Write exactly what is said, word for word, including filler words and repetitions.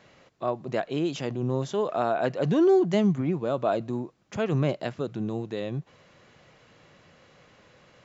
uh their age I don't know so uh I I don't know them really well but I do try to make an effort to know them